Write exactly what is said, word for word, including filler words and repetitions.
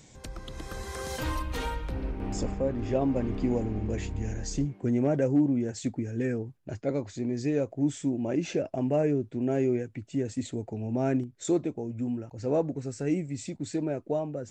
Safari Jamba nikiwa Lubumbashi D R C. Kwenye mada huru ya siku ya leo, nataka kusemezea kuhusu maisha ambayo tunayo yapitia sisi Wakongomani sote kwa ujumla, kwa sababu kwa sasa hivi si kusema ya kwamba